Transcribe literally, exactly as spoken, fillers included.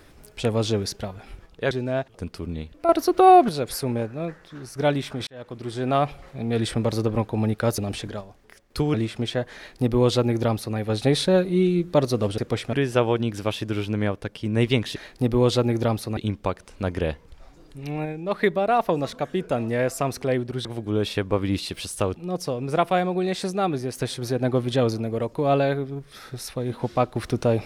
przeważyły sprawy. Jak ten turniej? Bardzo dobrze w sumie. No, zgraliśmy się jako drużyna, mieliśmy bardzo dobrą komunikację, nam się grało. Turliśmy się, nie było żadnych dram, co najważniejsze i bardzo dobrze. Który zawodnik z waszej drużyny miał taki największy? Nie było żadnych dram, co na impact na grę. No chyba Rafał, nasz kapitan, nie? Sam skleił drużynę. W ogóle się bawiliście przez cały... No co, z Rafałem ogólnie się znamy, jesteśmy z jednego wydziału, z jednego roku, ale swoich chłopaków tutaj